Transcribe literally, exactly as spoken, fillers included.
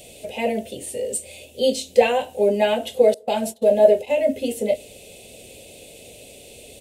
pattern pieces. Each dot or notch corresponds to another pattern piece, and it